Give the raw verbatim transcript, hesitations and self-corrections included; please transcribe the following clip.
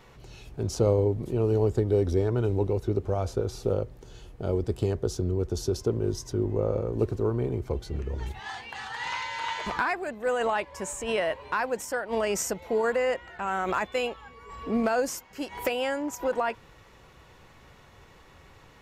And so, you know, the only thing to examine, and we'll go through the process uh, uh, with the campus and with the system, is to uh, look at the remaining folks in the building. I would really like to see it. I would certainly support it. Um, I think most fans would like